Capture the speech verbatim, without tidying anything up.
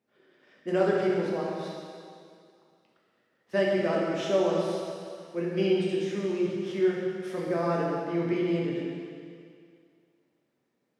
in other people's lives. Thank you, God, that you show us what it means to truly hear from God and be obedient